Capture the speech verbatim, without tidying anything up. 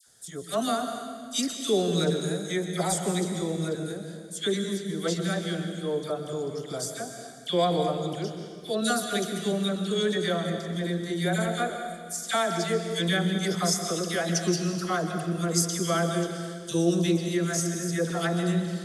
yok. Ama ilk doğumlarını, daha sonraki doğumlarını söylediğiniz gibi vajinal yoldan doğururlarsa doğal olan budur. Ondan sonraki doğumlarında öyle devam ettirmelerinde yarar var. Sadece önemli bir hastalık, yani çocuğun kalbi durma riski vardır, doğum bekleyemezsiniz ya da annenin